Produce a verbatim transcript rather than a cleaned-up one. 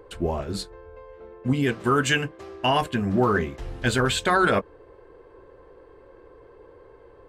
was, we at Virgin often worry as our startup